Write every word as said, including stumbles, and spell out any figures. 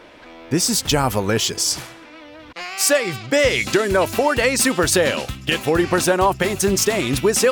This is Javalicious. Save big during the four-day super sale. Get forty percent off paints and stains with sale.